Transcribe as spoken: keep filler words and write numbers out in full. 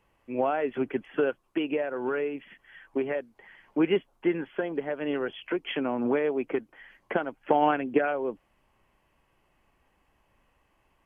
ways. We could surf big outer reefs. We had, we just didn't seem to have any restriction on where we could kind of find and go.